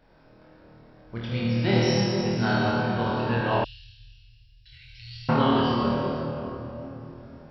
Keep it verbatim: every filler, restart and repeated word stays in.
which means this is not electrical at all. Slowest way.